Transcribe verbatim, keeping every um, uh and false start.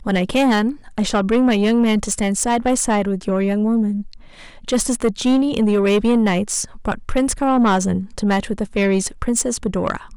When I can, I shall bring my young man to stand side by side with your young woman, just as the genie in the Arabian Nights brought Prince Caerlmazen to match with the fairies Princess Badoura.